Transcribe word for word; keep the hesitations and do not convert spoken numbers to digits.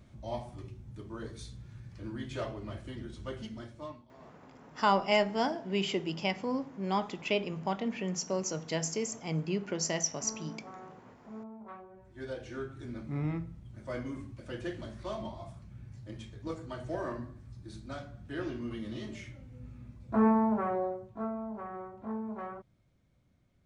off the, the brace and reach out with my fingers. If I keep my thumb on. However, we should be careful not to trade important principles of justice and due process for speed. Hear that jerk in the... Mm-hmm. If I move, if I take my thumb off, and look, my forearm is not barely moving an inch.